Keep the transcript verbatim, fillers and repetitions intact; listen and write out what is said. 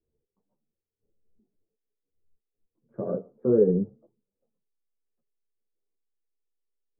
Chart three.